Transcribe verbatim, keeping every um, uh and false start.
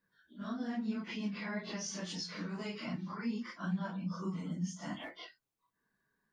Non-European characters such as Cyrillic and Greek are not included in the standard.